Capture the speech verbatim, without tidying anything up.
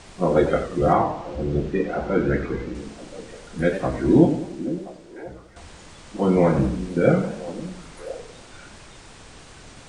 au répertoire, on va noter à page d'accueil. Mettre à jour. Prenons un éditeur.